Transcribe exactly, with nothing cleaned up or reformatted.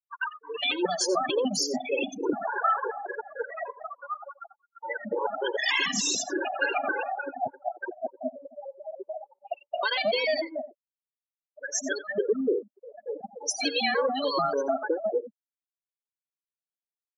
What I did? Still do. See me out,